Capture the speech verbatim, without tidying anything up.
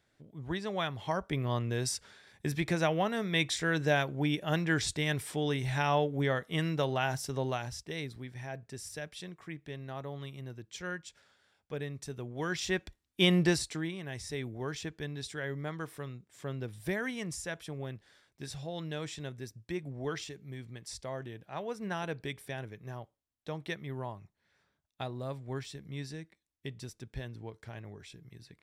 The reason why I'm harping on this is because I want to make sure that we understand fully how we are in the last of the last days. We've had deception creep in not only into the church, but into the worship industry. And I say worship industry. I remember from, from the very inception when this whole notion of this big worship movement started, I was not a big fan of it. Now, don't get me wrong. I love worship music. It just depends what kind of worship music.